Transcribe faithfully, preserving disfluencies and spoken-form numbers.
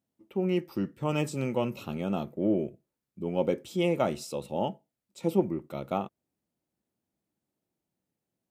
소통이 불편해지는 건 당연하고 농업에 피해가 있어서 채소 물가가